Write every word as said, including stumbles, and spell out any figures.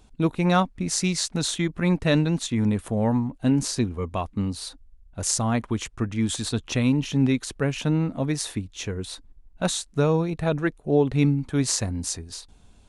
Looking up, he sees the superintendent's uniform and silver buttons, a sight which produces a change in the expression of his features, as though it had recalled him to his senses.